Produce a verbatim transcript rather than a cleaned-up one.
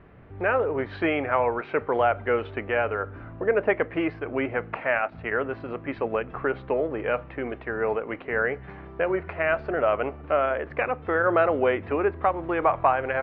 Now that we've seen how a reciprolap goes together, we're going to take a piece that we have cast here. This is a piece of lead crystal, the F two material that we carry, that we've cast in an oven. Uh, it's got a fair amount of weight to it. It's probably about five and a half